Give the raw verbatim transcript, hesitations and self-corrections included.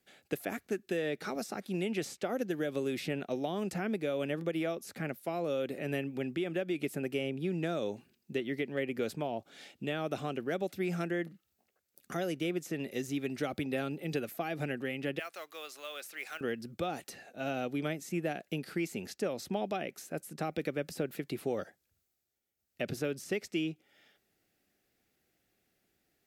The fact that the Kawasaki Ninja started the revolution a long time ago and everybody else kind of followed, and then when B M W gets in the game, you know that you're getting ready to go small. Now the Honda Rebel three hundred, Harley-Davidson is even dropping down into the five hundred range. I doubt they'll go as low as three hundreds, but uh, we might see that increasing. Still, small bikes, that's the topic of episode fifty-four. Episode sixty,